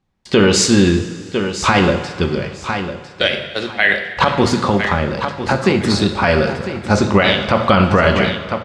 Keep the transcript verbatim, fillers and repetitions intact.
这是 pilot 对不对 ？pilot 对，他是 pilot， 他不是 co-pilot， 他这一次是 pilot， 他是 grad Top Gun graduate。